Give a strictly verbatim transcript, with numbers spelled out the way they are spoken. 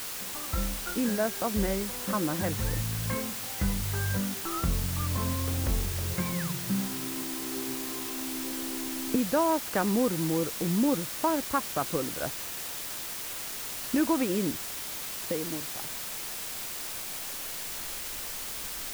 Inläst av mig, Hanna Hellqvist. Idag ska mormor och morfar passa pulvret. Nu går vi in, säger morfar.